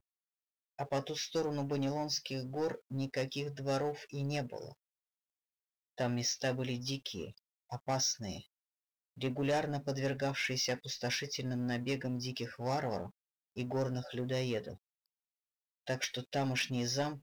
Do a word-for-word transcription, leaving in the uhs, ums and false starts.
А по ту сторону Банилонских гор никаких дворов и не было. Там места были дикие, опасные, регулярно подвергавшиеся опустошительным набегам диких варваров и горных людоедов. Так что тамошние замки